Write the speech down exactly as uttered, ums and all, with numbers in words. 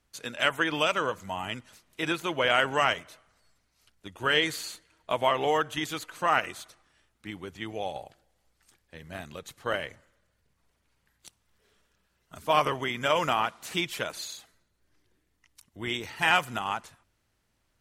in every letter of mine. It is the way I write. The grace of our Lord Jesus Christ be with you all. Amen. Let's pray. Father, we know not, teach us. We have not,